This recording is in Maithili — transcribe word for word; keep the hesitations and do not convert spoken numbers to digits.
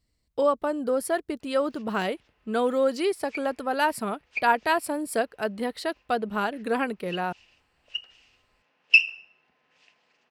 ओ अपन दोसर पितियौत भाई नौरोजी सकलतवलासँ टाटा संसक अध्यक्षक पदभार ग्रहण कयलाह।